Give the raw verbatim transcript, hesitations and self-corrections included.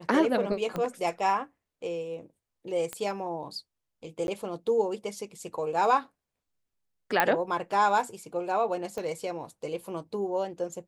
Los Ah, no te teléfonos viejos de preocupes. acá eh, le decíamos el teléfono tubo, ¿viste? Ese que se colgaba, que Claro. vos marcabas y se colgaba, bueno, eso le decíamos teléfono tubo, entonces